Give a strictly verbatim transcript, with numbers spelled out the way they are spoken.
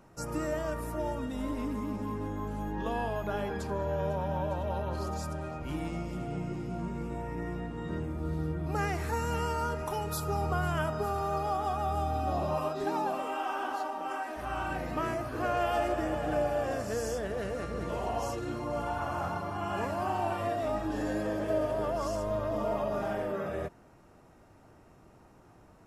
There for me, Lord, I trust in you. My help comes from above. Lord, you are my hiding, my hiding place. Lord, you are my hiding place. Lord, I rest.